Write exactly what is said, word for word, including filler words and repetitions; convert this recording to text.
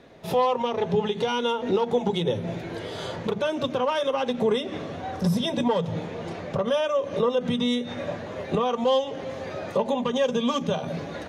Forma republicana não como Guiné. Portanto, o trabalho não vai decorrer do seguinte modo. Primeiro, não é pedir, não irmão, o companheiro de luta,